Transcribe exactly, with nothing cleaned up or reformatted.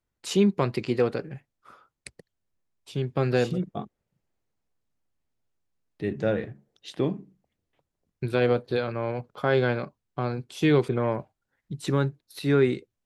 チンパンって聞いたことある？チンパン財閥。審判って誰？人？財閥って、あの、海外の、あの、中国の一番強い